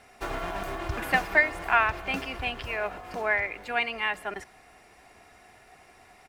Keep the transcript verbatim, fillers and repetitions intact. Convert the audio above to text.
So first off, thank you, thank you for joining us on this